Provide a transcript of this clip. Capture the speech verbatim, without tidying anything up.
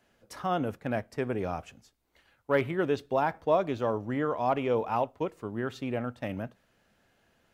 a ton of connectivity options. Right here, this black plug is our rear audio output for rear seat entertainment.